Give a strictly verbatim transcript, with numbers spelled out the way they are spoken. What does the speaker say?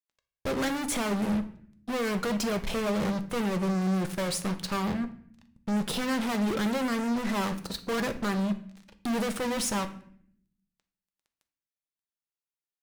But let me tell you, you're a good deal paler and thinner than when you first left home, and we cannot have you undermining your health to hoard up money, either for yourself